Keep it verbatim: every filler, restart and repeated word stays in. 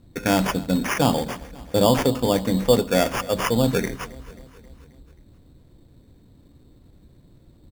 photographs of themselves, but also collecting photographs of celebrities.